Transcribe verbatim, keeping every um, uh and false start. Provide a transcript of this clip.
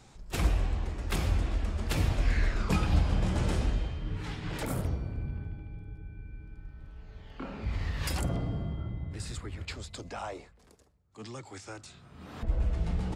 This is where you choose to die. Good luck with that.